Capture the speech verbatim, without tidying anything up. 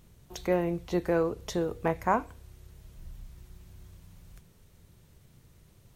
Going to go to Mecca?